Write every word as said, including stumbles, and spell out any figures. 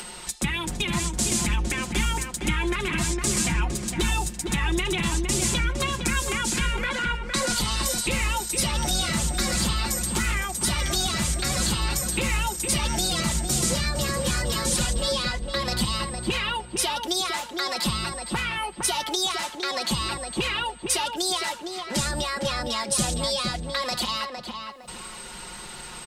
Check me out, meow meow meow meow. Check me out, I'm a cat.